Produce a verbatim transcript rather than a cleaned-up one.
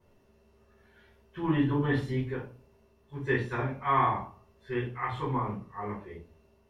Tous les domestiques protestant à se assomment à la fête.